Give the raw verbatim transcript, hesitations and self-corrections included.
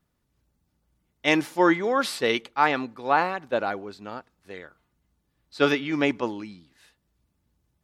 And for your sake, I am glad that I was not there, so that you may believe.